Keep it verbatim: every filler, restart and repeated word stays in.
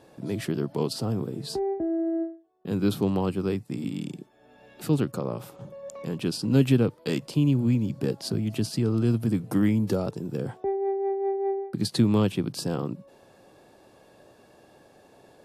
make sure they're both sideways. And this will modulate the filter cutoff. And just nudge it up a teeny weeny bit so you just see a little bit of green dot in there. Because too much it would sound